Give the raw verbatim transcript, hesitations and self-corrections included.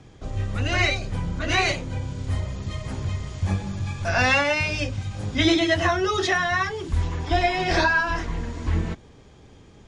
Mani, Mani. Ê,อย่าอย่าอย่าทำลูกฉันอย่าอย่า